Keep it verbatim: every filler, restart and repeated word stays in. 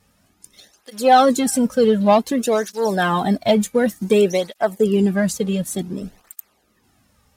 The geologists included Walter George Woolnough and Edgeworth David of the University of Sydney.